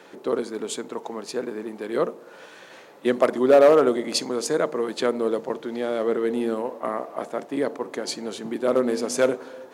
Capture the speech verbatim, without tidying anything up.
sectores de los centros comerciales del interior. Y en particular ahora lo que quisimos hacer, aprovechando la oportunidad de haber venido a, hasta Artigas, porque así nos invitaron, es hacer